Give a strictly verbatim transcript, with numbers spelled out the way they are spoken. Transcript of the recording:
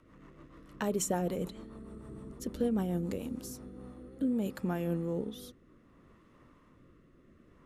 I decided to play my own games and make my own rules.